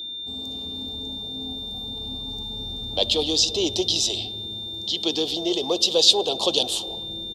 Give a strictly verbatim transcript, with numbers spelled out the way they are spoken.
Ma curiosité est aiguisée. Qui peut deviner les motivations d'un Krogan fou ?